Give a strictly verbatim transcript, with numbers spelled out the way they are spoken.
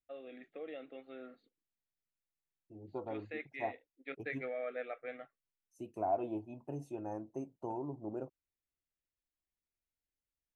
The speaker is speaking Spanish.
lado de la historia, entonces Sí, yo totalmente. sé O sea, que, yo es sé que que va a valer la pena. sí, claro, y es impresionante todos los números